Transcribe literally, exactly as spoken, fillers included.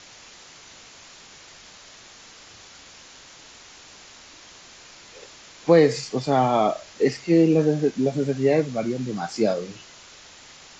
Pues, o sea, es que las, nece- las necesidades varían demasiado.